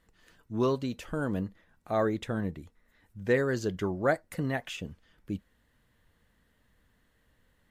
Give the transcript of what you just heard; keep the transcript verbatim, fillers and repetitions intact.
will determine our eternity. There is a direct connection